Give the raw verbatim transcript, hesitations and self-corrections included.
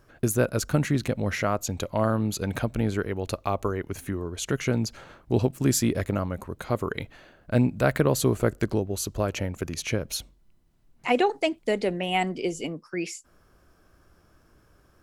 is that as countries get more shots into arms and companies are able to operate with fewer restrictions, we'll hopefully see economic recovery. And that could also affect the global supply chain for these chips. I don't think the demand is increased.